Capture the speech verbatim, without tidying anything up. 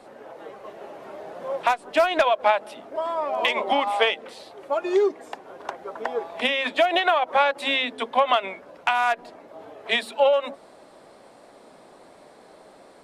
has joined our party in good faith. For the youth. He is joining our party to come and add his own